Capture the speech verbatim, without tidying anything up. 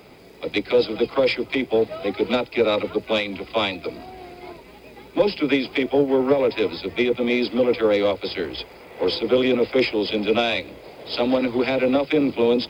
But because of the crush of people, they could not get out of the plane to find them. Most of these people were relatives of Vietnamese military officers or civilian officials in Da Nang, someone who had enough influence